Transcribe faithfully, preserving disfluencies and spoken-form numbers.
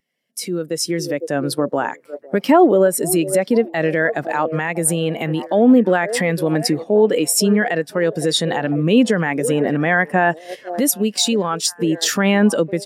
Two of this year's victims were Black. Raquel Willis is the executive editor of Out Magazine and the only Black trans woman to hold a senior editorial position at a major magazine in America. This week, she launched the Trans Obituary